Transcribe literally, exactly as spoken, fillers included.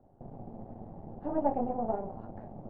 I was like a never alarm clock.